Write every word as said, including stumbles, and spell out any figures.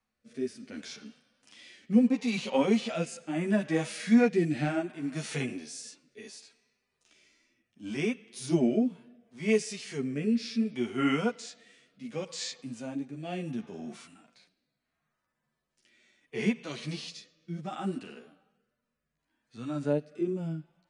Dankeschön. Nun bitte ich euch als einer, der für den Herrn im Gefängnis ist. Lebt so, wie es sich für Menschen gehört, die Gott in seine Gemeinde berufen hat. Erhebt euch nicht über andere, sondern seid immer